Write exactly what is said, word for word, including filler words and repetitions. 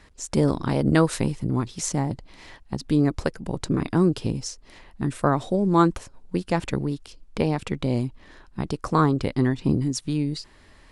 Still, I had no faith in what he said as being applicable to my own case, and for a whole month, week after week, day after day, I declined to entertain his views.